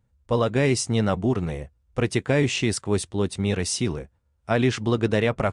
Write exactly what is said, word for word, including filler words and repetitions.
полагаясь не на бурные, протекающие сквозь плоть мира силы, а лишь благодаря